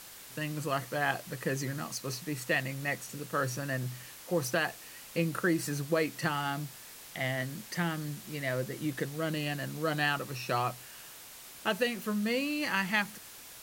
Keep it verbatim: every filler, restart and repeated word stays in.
things like that, because you're not supposed to be standing next to the person. And of course that increases wait time and time, you know, that you can run in and run out of a shop. I think for me, I have to